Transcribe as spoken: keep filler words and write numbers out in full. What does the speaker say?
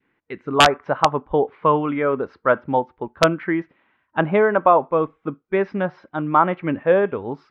it's like to have a portfolio that spreads multiple countries, and hearing about both the business and management hurdles